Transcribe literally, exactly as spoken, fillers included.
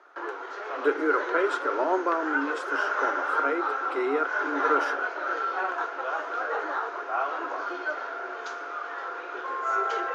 De Europeeske lânbouministers komme freed kear yn Brussel.